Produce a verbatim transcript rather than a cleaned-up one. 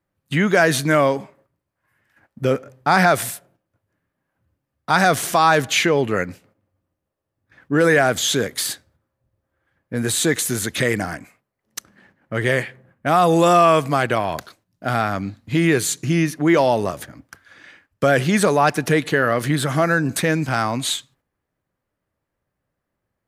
You guys know the I have I have five children. Really, I have six. And the sixth is a canine. Okay? And I love my dog. Um, he is, he's, we all love him. But he's a lot to take care of. He's one hundred ten pounds.